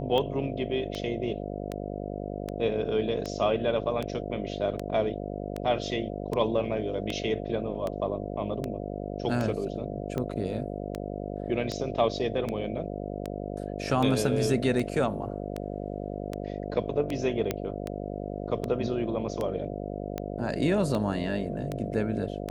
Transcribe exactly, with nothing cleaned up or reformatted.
Bodrum gibi şey değil. Ee, öyle sahillere falan çökmemişler. Her her şey kurallarına göre bir şehir planı var falan. Anladın mı? Çok evet, güzel o yüzden. Çok iyi. Yunanistan'ı tavsiye ederim o yönden. Şu an mesela ee, vize gerekiyor ama. Kapıda vize gerekiyor. Kapıda vize uygulaması var yani. Ha, iyi o zaman ya yine gidilebilir.